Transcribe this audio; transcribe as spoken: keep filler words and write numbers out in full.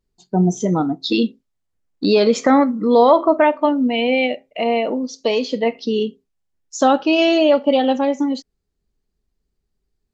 ficar uma semana aqui. E eles estão loucos para comer é, os peixes daqui. Só que eu queria levar eles num